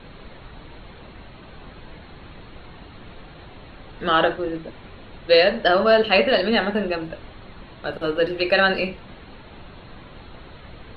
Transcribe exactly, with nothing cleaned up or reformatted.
ما اعرفوش ده. بجد هو الحاجات الالماني عامه جامده. ما تهزريش، بيتكلم عن ايه؟